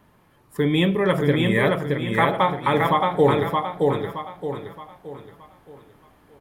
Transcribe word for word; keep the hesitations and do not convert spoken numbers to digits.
Fue miembro de la fraternidad, la fraternidad Kappa Alpha Order.